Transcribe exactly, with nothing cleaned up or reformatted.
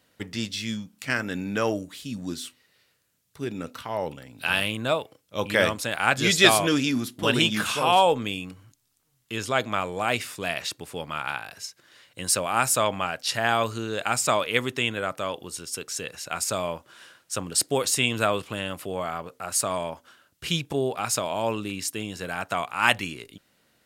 Or did you kind of know he was putting a calling? I ain't know. Okay. You know what I'm saying? I just You just knew he was pulling you close. When he called me, it's like my life flashed before my eyes. And so I saw my childhood. I saw everything that I thought was a success. I saw some of the sports teams I was playing for. I, I saw people. I saw all of these things that I thought I did.